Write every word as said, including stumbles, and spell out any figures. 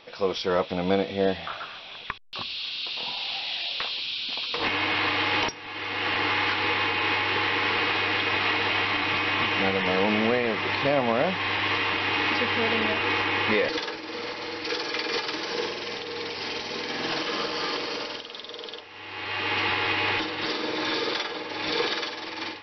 Closer up in a minute here. Out of my own way of the camera. It's recording it. Yeah.